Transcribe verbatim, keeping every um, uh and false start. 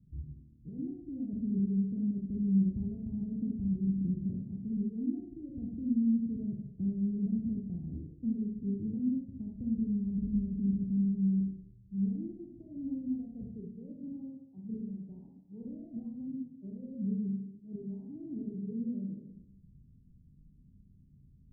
MSV அவர்களுடைய இசையமைப்பில் நீங்கள் பல பாடல்கள் பாடியிருக்கிறீர்கள். அப்பொழுது எம்எஸ்வியை பற்றி நினைவு கூற உங்களிடம் கேட்டால் உங்களுக்கு உடனே சட்டென்று ஞாபகம் வருகின்ற சம்பவங்கள்? மெல்லிசை மன்னரை பற்றி பேசணும் அப்படின்னாக்கா ஒரே வானம் ஒரே பூமி, ஒரு வானம் ஒரு பூமி ஒன்று.